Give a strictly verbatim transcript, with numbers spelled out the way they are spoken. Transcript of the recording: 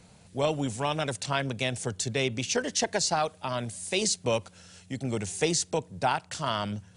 Well, we've run out of time again for today. Be sure to check us out on Facebook. You can go to facebook dot com